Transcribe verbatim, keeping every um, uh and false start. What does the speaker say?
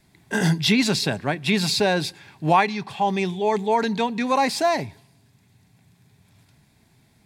Jesus said, right? Jesus says, why do you call me Lord, Lord, and don't do what I say?